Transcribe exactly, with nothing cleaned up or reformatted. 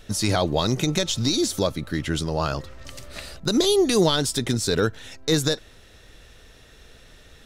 and see how one can catch these fluffy creatures in the wild. The main nuance to consider is that